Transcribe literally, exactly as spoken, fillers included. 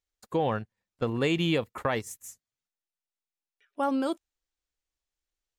scorn the Lady of Christs. While Milton